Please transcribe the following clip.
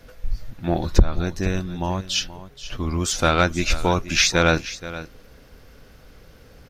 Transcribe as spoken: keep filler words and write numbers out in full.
معتقده ماچ تو روز فقط یک بار بیشتر از